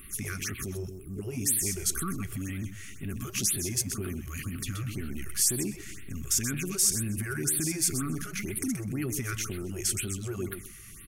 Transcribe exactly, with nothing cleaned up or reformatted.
theatrical release. It is currently playing in a bunch of cities, including my hometown here in New York City, in Los Angeles, and in various cities around the country. It's getting a real theatrical release, which is really